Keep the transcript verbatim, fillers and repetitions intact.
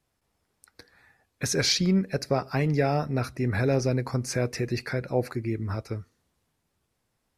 Es erschien etwa ein Jahr, nachdem Heller seine Konzerttätigkeit aufgegeben hatte.